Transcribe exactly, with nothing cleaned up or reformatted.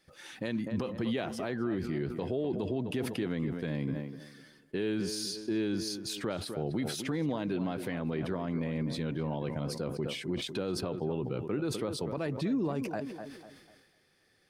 And but but yes, I agree with you. The whole the whole gift giving thing is is stressful. We've streamlined it in my family, drawing names, you know, doing all that kind of stuff, which which does help a little bit, but it is stressful. But I do like I,